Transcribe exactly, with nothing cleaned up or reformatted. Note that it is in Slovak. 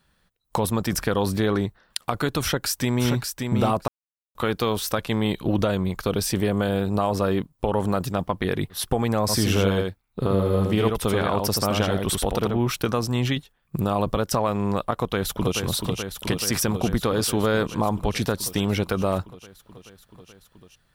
kozmetické rozdiely. Ako je to však s tými, však s tými dáta? Ako je to s takými údajmi, ktoré si vieme naozaj porovnať na papieri? Spomínal si, si, že uh, výrobcovia aut sa snažia aj tú spotrebu už teda znížiť, no ale predsa len ako to je v skutočnosti? Keď si chcem kúpiť to es ú vé, mám počítať s tým, že teda